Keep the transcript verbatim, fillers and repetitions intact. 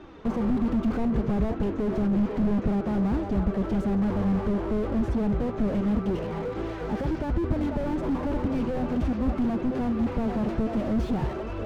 Tersebut ditujukan kepada P T Jambi dua Pratama yang bekerja sama dengan P T Asian Petro Energi. Akan tetapi penempelan stiker penyegelan tersebut dilakukan di pagar P T Asian.